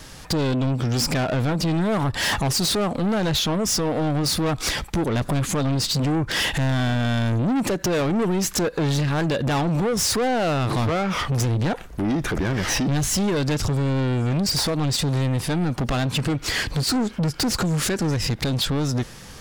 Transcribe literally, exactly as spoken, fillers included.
Donc jusqu'à vingt et une heures. Alors ce soir on a la chance, on reçoit pour la première fois dans le studio un imitateur, humoriste, Gérald Daran. Bonsoir. Bonsoir. Vous allez bien? Oui, très bien, merci. Merci d'être venu ce soir dans le studio de N F M pour parler un petit peu de tout, de tout ce que vous faites. Vous avez fait plein de choses, des